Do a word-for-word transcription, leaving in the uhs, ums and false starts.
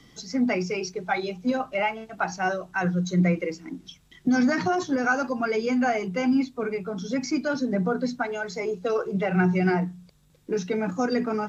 sesenta y seis, que falleció el año pasado a los ochenta y tres años. Nos deja su legado como leyenda del tenis porque con sus éxitos el deporte español se hizo internacional. Los que mejor le conocen